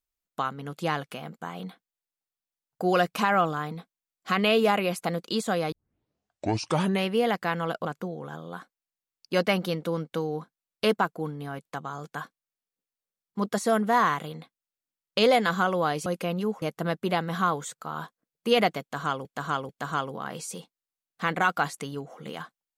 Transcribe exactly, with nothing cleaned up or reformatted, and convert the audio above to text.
tappaa minut jälkeenpäin. Kuule Caroline, hän ei järjestänyt isoja, koska hän ei vieläkään ole olla tuulella. Jotenkin tuntuu epäkunnioittavalta. Mutta se on väärin. Elena haluaisi oikein juhlia, että me pidämme hauskaa. Tiedät, että halutta halutta haluaisi. Hän rakasti juhlia.